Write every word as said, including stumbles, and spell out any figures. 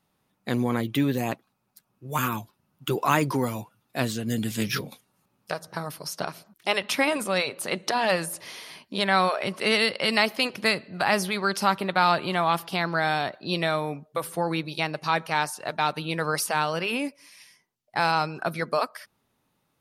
And when I do that, wow, do I grow as an individual. That's powerful stuff. And it translates. It does. You know, it, it, and I think that as we were talking about, you know, off camera, you know, before we began the podcast about the universality um, of your book,